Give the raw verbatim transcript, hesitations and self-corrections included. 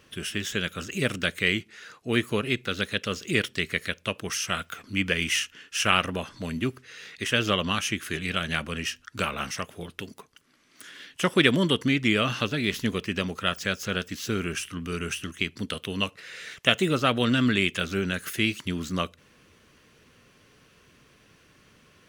részének az érdekei olykor épp ezeket az értékeket tapossák mibe is, sárba mondjuk, és ezzel a másik fél irányában is gálánsak voltunk. Csak hogy a mondott média az egész nyugati demokráciát szereti szőröstül-bőröstül képmutatónak, tehát igazából nem létezőnek, fake newsnak,